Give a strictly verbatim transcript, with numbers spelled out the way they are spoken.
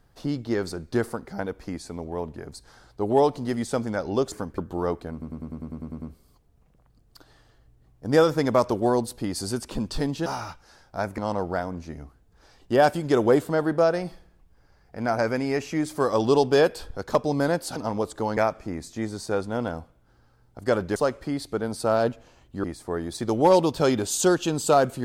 He gives a different kind of peace than the world gives. The world can give you something that looks from broken. And the other thing about the world's peace is it's contingent. Ah, I've gone around you. Yeah, if you can get away from everybody and not have any issues for a little bit, a couple of minutes on what's going on, got peace. Jesus says, no, no. I've got a different like peace, but inside, your peace for you. See, the world will tell you to search inside for your